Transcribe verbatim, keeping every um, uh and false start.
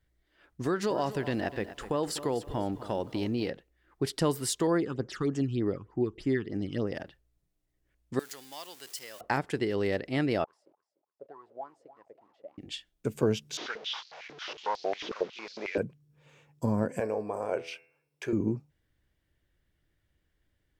Virgil authored an epic twelve-scroll poem called the Aeneid, which tells the story of a Trojan hero who appeared in the Iliad. Virgil modeled the tale after the Iliad and the Odyssey, but there was one significant change. The first six novels of the Iliad are an homage to